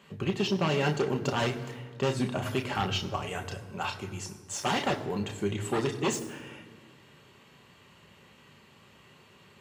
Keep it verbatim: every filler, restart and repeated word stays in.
britischen Variante und drei der südafrikanischen Variante nachgewiesen. Zweiter Grund für die Vorsicht ist,